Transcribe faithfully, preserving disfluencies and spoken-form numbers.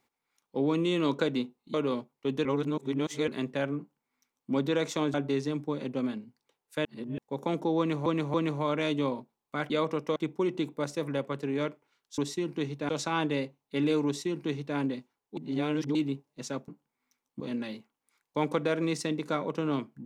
o wonnino kadi yodo to direction interne mo direction des impôts et domaines fait ko konko woni honi honi horejo parti yawtoto politique Pastef les patriotes so silto hitande sande e lewru silto hitande ujunere ɗiɗi e sappo e nayi konko darni syndicat autonome